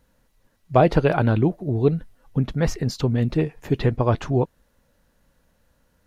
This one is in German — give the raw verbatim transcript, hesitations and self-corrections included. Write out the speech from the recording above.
Weitere Analoguhren und Messinstrumente für Temperatur